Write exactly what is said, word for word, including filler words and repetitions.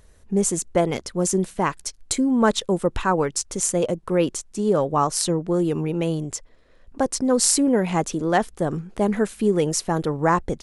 Missus Bennet was in fact too much overpowered to say a great deal while Sir William remained, but no sooner had he left them than her feelings found a rapid